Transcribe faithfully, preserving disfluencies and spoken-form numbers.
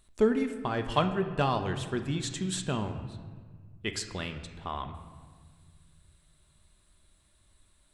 thirty-five hundred dollars for these two stones, exclaimed Tom.